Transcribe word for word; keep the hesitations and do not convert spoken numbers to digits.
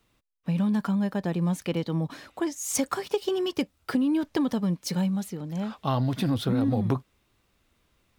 まあ、いろんな考え方ありますけれども、これ世界的に見て国によっても多分違いますよね。あもちろんそれはもう物